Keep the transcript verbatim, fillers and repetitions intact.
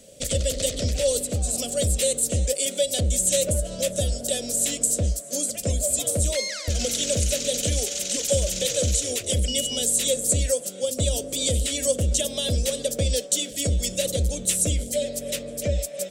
Even taking boards, since my friend's ex, they even at the sex, more than time six. Who's brute six, yo? I'm a king of stand and real. You all better chill, even if my C is zero. One day I'll be a hero. German wonder being a T V without a good C V.